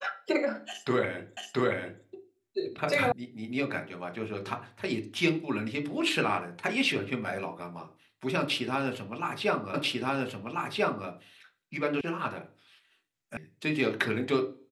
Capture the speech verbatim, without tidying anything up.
这个对对，对，他他这个你你你有感觉吗？就是说他他也兼顾了那些不吃辣的，他也喜欢去买老干妈，不像其他的什么辣酱啊，其他的什么辣酱啊，一般都是辣的，这就可能就